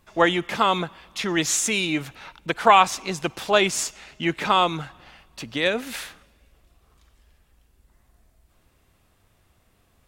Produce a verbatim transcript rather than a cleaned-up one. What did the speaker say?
where you come to receive. The cross is the place you come to give.